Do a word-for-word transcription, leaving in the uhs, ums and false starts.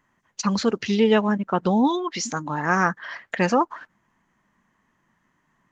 장소를 빌리려고 하니까 너무 비싼 거야. 그래서